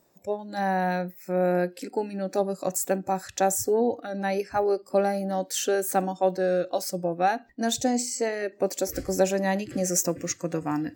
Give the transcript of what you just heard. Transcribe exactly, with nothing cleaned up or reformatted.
One w kilkuminutowych odstępach czasu najechały kolejno trzy samochody osobowe. Na szczęście podczas tego zdarzenia nikt nie został poszkodowany.